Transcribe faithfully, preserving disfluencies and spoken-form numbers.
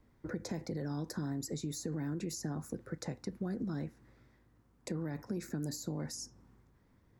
protected at all times as you surround yourself with protective white life directly from the source.